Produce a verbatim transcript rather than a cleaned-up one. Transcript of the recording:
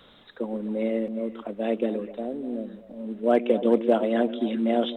ce qu'on met notre vague à l'automne. On voit qu'il y a d'autres variants qui émergent